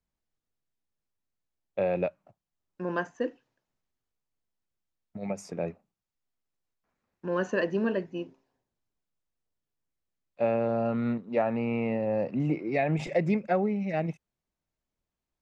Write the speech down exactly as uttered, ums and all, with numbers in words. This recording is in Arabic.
آه لا. ممثل. ممثل ايوه. ممثل قديم ولا جديد؟ أم يعني، يعني مش قديم قوي يعني.